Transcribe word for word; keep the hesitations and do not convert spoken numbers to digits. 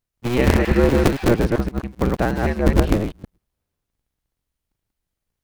Y es de importancia energía.